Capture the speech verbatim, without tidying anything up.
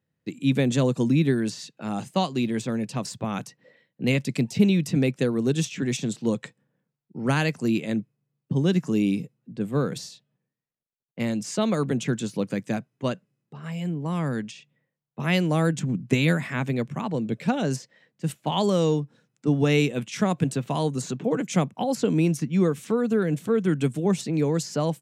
the evangelical leaders, uh, thought leaders, are in a tough spot, and they have to continue to make their religious traditions look radically and politically diverse. And some urban churches look like that, but by and large, by and large, they're having a problem, because to follow the way of Trump and to follow the support of Trump also means that you are further and further divorcing yourself